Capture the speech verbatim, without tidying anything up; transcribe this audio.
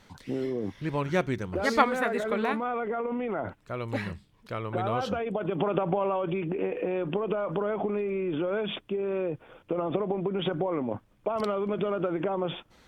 Λοιπόν, για πείτε μας. Για πάμε στα δύσκολα. Καλό μήνα. Καλό μήνα. Καλά τα είπατε πρώτα απ' όλα, ότι ε, ε, πρώτα προέχουν οι ζωές και των ανθρώπων που είναι σε πόλεμο. Πάμε να δούμε τώρα τα δικά μας